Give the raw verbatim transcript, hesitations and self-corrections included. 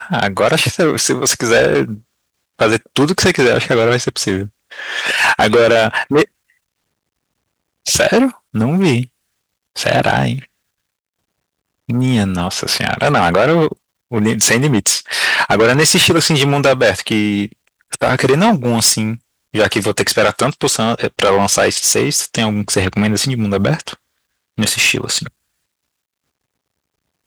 Agora, acho que se se você quiser fazer tudo o que você quiser, acho que agora vai ser possível. Agora, me- sério? Não vi. Será, hein? Minha nossa senhora. Não, agora o, o li- sem limites. Agora, nesse estilo assim de mundo aberto, que eu tava querendo algum assim, já que vou ter que esperar tanto pro San- eh, pra lançar esse seis, tem algum que você recomenda assim de mundo aberto? Nesse estilo assim.